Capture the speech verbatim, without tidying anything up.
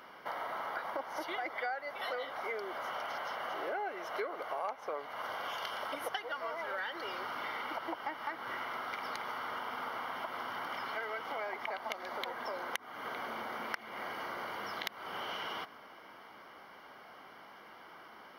Oh my god, it's so cute. Yeah, he's doing awesome. He's like almost running. Every once in a while he steps on his little toes.